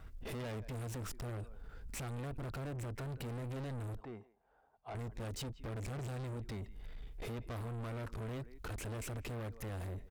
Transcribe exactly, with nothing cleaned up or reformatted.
हे ऐतिहासिक स्थळ चांगल्या प्रकारे जतन केले गेले नव्हते आणि त्याची पडझड झाली होती हे पाहून मला थोडे खचल्यासारखे वाटते आहे.